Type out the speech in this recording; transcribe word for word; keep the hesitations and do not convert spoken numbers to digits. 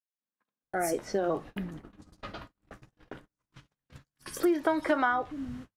All right, so please don't come out.